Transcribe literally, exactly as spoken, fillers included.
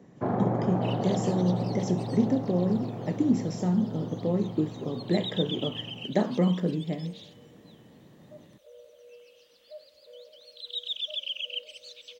Okay, there's a there's a little boy. I think it's her son. Uh, a boy with a black curly, uh, dark brown curly hair.